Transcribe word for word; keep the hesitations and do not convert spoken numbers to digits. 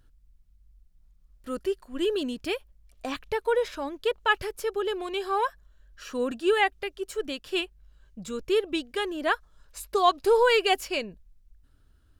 প্রতি কুড়ি মিনিটে একটা করে সঙ্কেত পাঠাচ্ছে বলে মনে হওয়া স্বর্গীয় একটা কিছু দেখে জ্যোতির্বিজ্ঞানীরা স্তব্ধ হয়ে গেছেন!